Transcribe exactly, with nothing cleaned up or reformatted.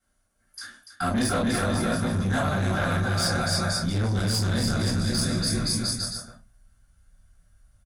A més del més de dominava la guitarra i era una excel·lent.